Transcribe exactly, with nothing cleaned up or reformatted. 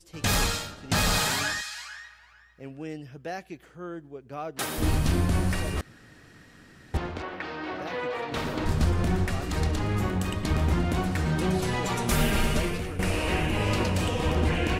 take us to these things. And when Habakkuk heard what God was doing,